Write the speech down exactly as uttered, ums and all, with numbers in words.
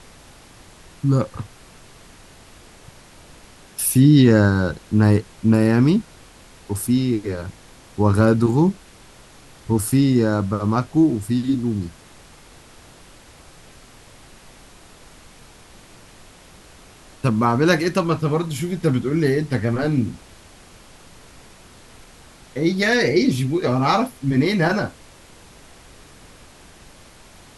لا. في آه، ناي... نايامي، وفي آه، وغادغو، وفي آه، باماكو، وفي لومي. طب بعمل لك ايه؟ طب ما انت برضه شوف، انت بتقول لي ايه انت كمان؟ ايه يا ايه جيبوتي؟ انا اعرف منين انا؟